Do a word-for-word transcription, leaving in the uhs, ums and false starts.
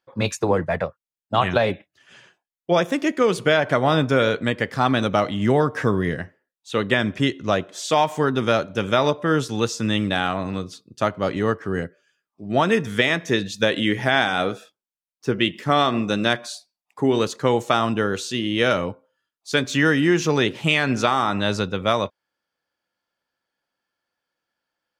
makes the world better. Not yeah. like... Well, I think it goes back. I wanted to make a comment about your career. So again, like software de- developers listening now, and let's talk about your career. One advantage that you have to become the next coolest co-founder or C E O, since you're usually hands-on as a developer,